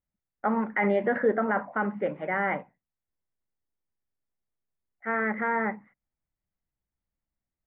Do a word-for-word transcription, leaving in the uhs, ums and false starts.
ต้องอันนี้ก็คือต้องรับความเสี่ยงให้ได้ถ้าถ้า